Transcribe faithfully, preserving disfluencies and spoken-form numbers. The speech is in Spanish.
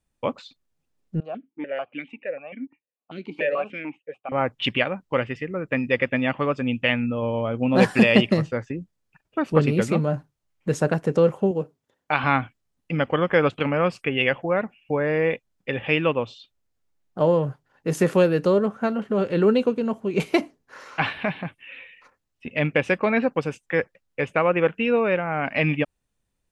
Xbox. ¿Ya? La clásica de negro. Ay, qué pero esa estaba chipeada, por así decirlo, de, ten- de que tenía juegos de Nintendo, alguno de Play y cosas así. Pues cositas, ¿no? Buenísima. Le sacaste todo el jugo. Ajá. Y me acuerdo que de los primeros que llegué a jugar fue el Halo dos. Oh, ese fue de todos los Halos lo- el único que no jugué. Sí, empecé con ese, pues es que estaba divertido, era en idioma.